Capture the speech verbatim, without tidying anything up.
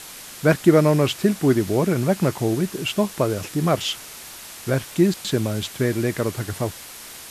Verkið var nánast tilbúið í vor en vegna COVID stoppaði allt í mars. Verkið sem aðeins tveir leikarar taka þátt